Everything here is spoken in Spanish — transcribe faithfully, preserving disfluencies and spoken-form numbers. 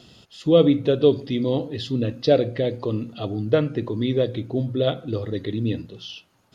Su hábitat óptimo es una charca con abundante comida que cumpla los requerimientos.